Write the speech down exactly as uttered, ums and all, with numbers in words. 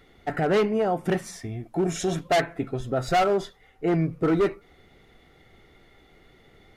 La academia ofrece cursos prácticos basados en proyectos